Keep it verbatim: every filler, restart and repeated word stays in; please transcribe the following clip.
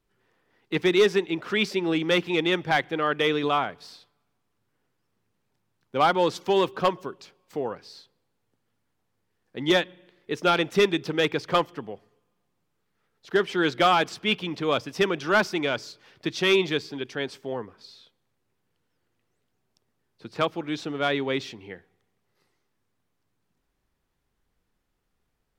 if it isn't increasingly making an impact in our daily lives? The Bible is full of comfort for us. And yet, it's not intended to make us comfortable. Scripture is God speaking to us. It's Him addressing us to change us and to transform us. So it's helpful to do some evaluation here.